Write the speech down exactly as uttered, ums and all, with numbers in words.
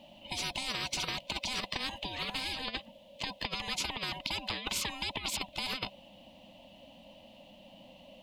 यदि आज रात तक यह काम पूरा नहीं हुआ तो कल मुझे नाम की डांट सुननी पड़ सकती है।